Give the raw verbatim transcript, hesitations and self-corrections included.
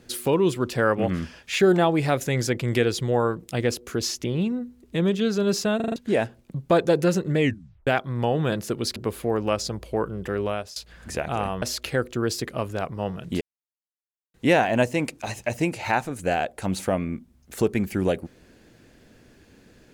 Photos were terrible. Mm-hmm. Sure, now we have things that can get us more, I guess, pristine images in a sense. Yeah. But that doesn't make that moment that was before less important or less, exactly. um, less characteristic of that moment. Yeah. Yeah, and I think I, th- I think half of that comes from flipping through like